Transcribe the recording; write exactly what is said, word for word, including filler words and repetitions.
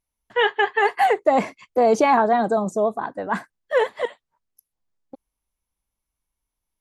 对对，现在好像有这种说法，对吧？